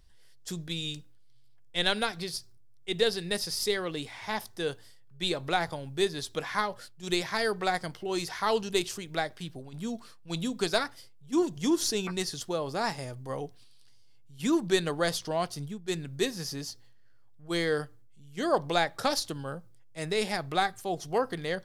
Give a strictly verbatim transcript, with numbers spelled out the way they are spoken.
to be, and I'm not just, it doesn't necessarily have to be a black-owned business, but how do they hire black employees? How do they treat black people? When you, when you, because I, you, you've seen this as well as I have, bro. You've been to restaurants and you've been to businesses where you're a black customer and they have black folks working there,